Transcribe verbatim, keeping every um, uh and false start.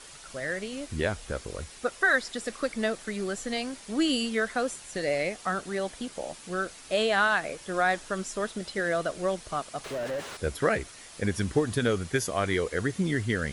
clarity. Yeah, definitely. But first, just a quick note for you listening. We, your hosts today, aren't real people. We're A I, derived from source material that World Pop uploaded. That's right. And it's important to know that this audio, everything you're hearing,